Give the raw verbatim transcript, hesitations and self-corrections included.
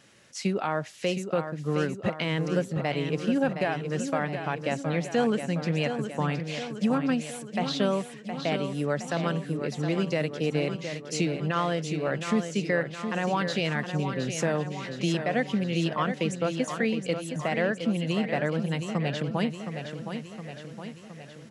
to our Facebook to our group. Facebook and group. Listen, Betty, and if you have gotten this far in the podcast and you're still listening to me at this point, you are my special Betty. You are someone who is really dedicated to knowledge. You are a truth seeker, and I want you in our community. So the Better Community on Facebook is free. It's Better Community, Better with an exclamation point.